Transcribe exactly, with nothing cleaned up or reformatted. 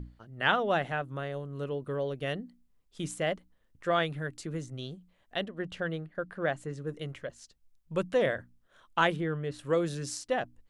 "Now I have my own little girl again," he said, drawing her to his knee and returning her caresses with interest. "But there, I hear Miss Rose's step